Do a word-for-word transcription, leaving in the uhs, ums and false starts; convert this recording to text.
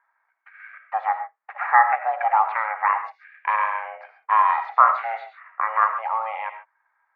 Those are perfectly good alternative routes, and uh, sponsors are not the only